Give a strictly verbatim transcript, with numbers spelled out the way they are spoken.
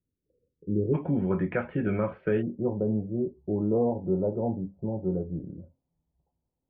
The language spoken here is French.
Il recouvre des quartiers de Marseille urbanisés au lors de l'agrandissement de la ville.